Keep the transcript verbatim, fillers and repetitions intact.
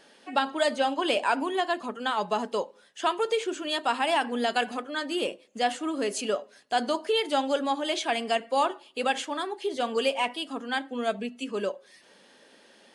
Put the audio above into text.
বাঁকুড়ার জঙ্গলে আগুন লাগার ঘটনা অব্যাহত। সম্প্রতি শুশুনিয়া পাহাড়ে আগুন লাগার ঘটনা দিয়ে যা শুরু হয়েছিল তা দক্ষিণের জঙ্গলমহলে সারেঙ্গার পর এবার সোনামুখীর জঙ্গলে একই ঘটনার পুনরাবৃত্তি হলো।